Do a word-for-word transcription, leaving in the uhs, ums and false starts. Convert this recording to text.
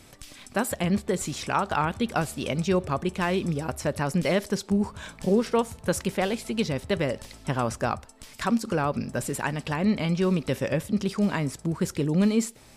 Das änderte sich schlagartig, als die N G O Publicae im Jahr zweitausendelf das Buch Rohstoff, das gefährlichste Geschäft der Welt herausgab. Kaum zu glauben, dass es einer kleinen N G O mit der Veröffentlichung eines Buches gelungen ist,